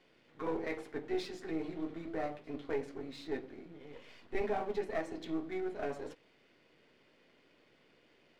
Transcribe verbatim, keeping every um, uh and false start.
go expeditiously, and he would be back in place where he should be. Yes. Then, God, we just ask that you would be with us as